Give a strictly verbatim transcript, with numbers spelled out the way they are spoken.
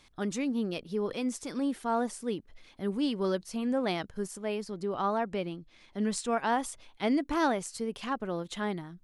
On drinking it he will instantly fall asleep, and we will obtain the lamp whose slaves will do all our bidding, and restore us and the palace to the capital of China.